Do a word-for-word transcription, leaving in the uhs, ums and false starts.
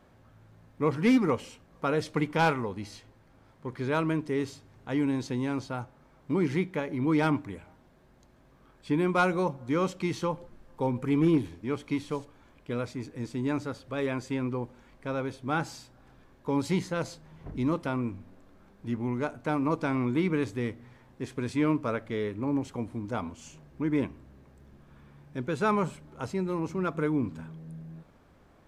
los libros para explicarlo, dice, porque realmente es, hay una enseñanza muy rica y muy amplia. Sin embargo, Dios quiso comprimir, Dios quiso que las enseñanzas vayan siendo cada vez más concisas y no tan, divulga, tan, no tan libres de expresión para que no nos confundamos. Muy bien, empezamos haciéndonos una pregunta.